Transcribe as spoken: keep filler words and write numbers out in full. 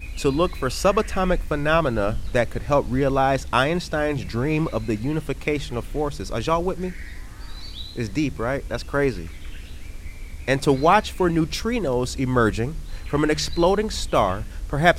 to look for subatomic phenomena that could help realize Einstein's dream of the unification of forces. Are y'all with me? It's deep, right? That's crazy. And to watch for neutrinos emerging from an exploding star, perhaps